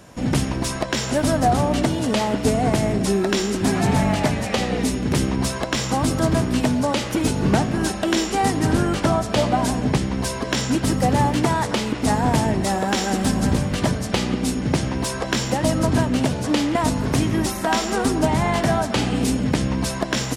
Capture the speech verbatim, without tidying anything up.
夜空を見上げる本当の気持ちうまく言える言葉見つからないから誰もがみんな口ずさむ